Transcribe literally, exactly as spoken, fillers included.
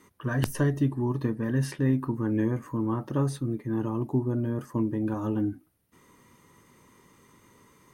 Gleichzeitig wurde Wellesley Gouverneur von Madras und Generalgouverneur von Bengalen.